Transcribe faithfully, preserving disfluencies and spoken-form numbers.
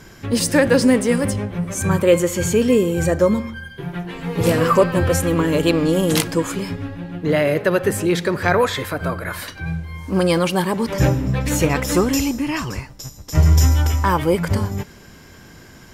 И что я должна делать? Смотреть за Сесилией и за домом. Я охотно поснимаю ремни и туфли. Для этого ты слишком хороший фотограф. Мне нужна работа. Все актеры либералы. А вы кто?